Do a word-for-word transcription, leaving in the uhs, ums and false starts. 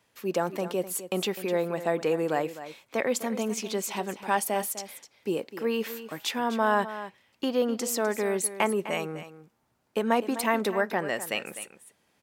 if we don't think it's interfering with our daily life, there are some things you just haven't processed, be it grief or trauma, eating disorders, anything. It might be time to work on those things.